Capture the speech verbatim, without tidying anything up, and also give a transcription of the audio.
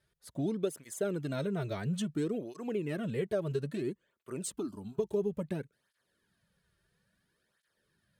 School bus miss ஆனதுனால நாங்க அஞ்சு பேரும் ஒரு மணி நேரம் லேட்டா வந்ததுக்கு பிரின்சிபல் ரொம்ப கோபப்பட்டார்.